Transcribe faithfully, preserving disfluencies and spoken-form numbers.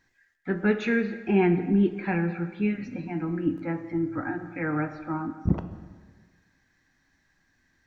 The butchers and meat cutters refuse to handle meat destined for unfair restaurants.